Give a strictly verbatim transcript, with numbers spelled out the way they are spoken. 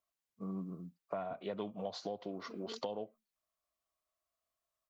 فيا دوب مواصلات وفطاره